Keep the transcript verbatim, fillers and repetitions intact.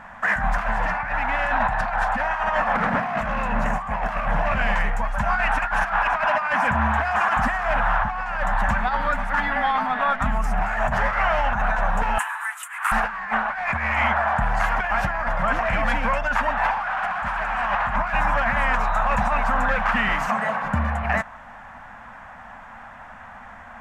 Diving in, touchdown! What a play! Fly intercepted by the Bison. Down to the ten, five. That one's for you, Mom. I love you. Drilled. Baby! Spencer Wagy. Throw this one right into the hands of Hunter Luepke.